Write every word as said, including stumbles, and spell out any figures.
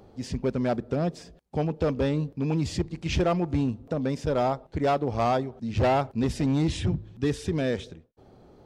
de cinquenta mil habitantes, como também no município de Quixeramobim. Também será criado o raio já nesse início desse semestre.